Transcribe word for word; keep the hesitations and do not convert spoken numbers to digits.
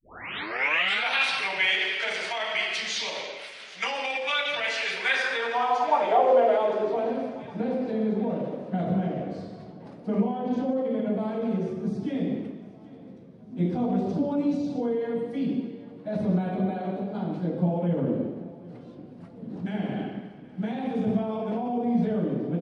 Hospital bed because his heart beat too slow. Normal blood pressure is less than one twenty. Y'all remember Alex twenty? Less than is what? Half an ounce. The largest organ in the body is the skin. It covers twenty square feet. That's a mathematical concept called area. Now, math is involved in all these areas.